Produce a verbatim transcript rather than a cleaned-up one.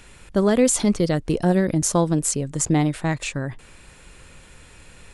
The letters hinted at the utter insolvency of this manufacturer.